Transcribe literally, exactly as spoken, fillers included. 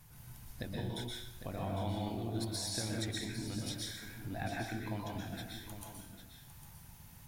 They're built by the most stereotypic movements on the African continent.